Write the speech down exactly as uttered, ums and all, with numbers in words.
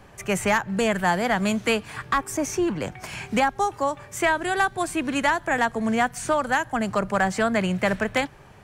que sea verdaderamente accesible. De a poco se abrió la posibilidad para la comunidad sorda con la incorporación del intérprete